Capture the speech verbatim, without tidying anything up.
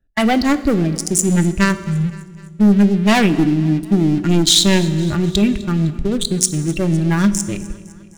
I went afterwards to see Mother Catherine, who has a very good name too. I assure you, I don't find the poor sister at all monastic.